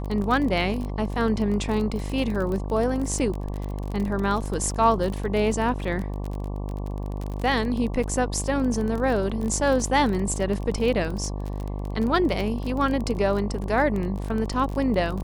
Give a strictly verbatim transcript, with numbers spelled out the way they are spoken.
and one day I found him trying to feed her with boiling soup, and her mouth was scalded for days after. Then he picks up stones in the road and sows them instead of potatoes, and one day he wanted to go into the garden from the top window,